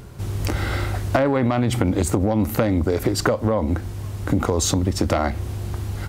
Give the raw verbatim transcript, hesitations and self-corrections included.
Airway management is the one thing that if it's got wrong can cause somebody to die.